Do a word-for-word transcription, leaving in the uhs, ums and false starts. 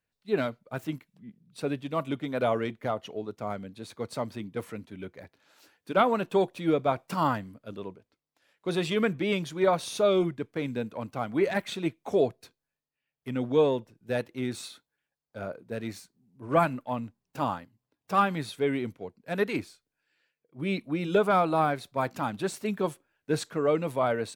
you know, I think so that you're not looking at our red couch all the time and just got something different to look at. Today I want to talk to you about time a little bit. Because as human beings, we are so dependent on time. We're actually caught in a world that is uh, that is run on time. Time is very important, and it is. We we live our lives by time. Just think of this coronavirus